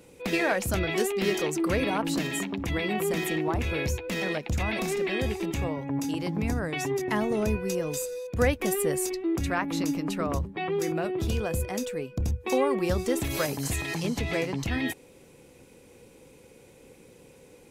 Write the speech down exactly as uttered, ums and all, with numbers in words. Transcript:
Here are some of this vehicle's great options: rain sensing wipers, electronic stability control, heated mirrors, alloy wheels, brake assist, traction control, remote keyless entry, four-wheel disc brakes, integrated turn